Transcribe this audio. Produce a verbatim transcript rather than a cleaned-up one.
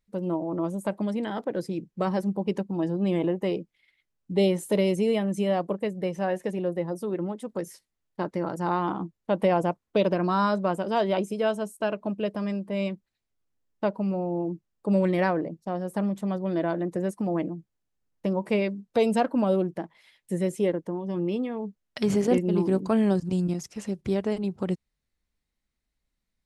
pues no, no vas a estar como si nada, pero sí bajas un poquito como esos niveles de, de estrés y de ansiedad, porque de, sabes que si los dejas subir mucho, pues o sea, te vas a, o sea, te vas a perder más, vas a, o sea, ahí sí ya vas a estar completamente, o sea, como, como vulnerable, o sea, vas a estar mucho más vulnerable. Entonces, como bueno, tengo que pensar como adulta. Entonces es cierto, o sea, un niño, Ese es el eh, peligro no, con los niños que se pierden y por